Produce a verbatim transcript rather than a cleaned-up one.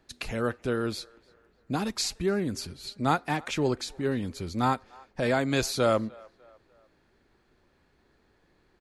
characters, not experiences, not actual experiences, not, hey, I miss... Um,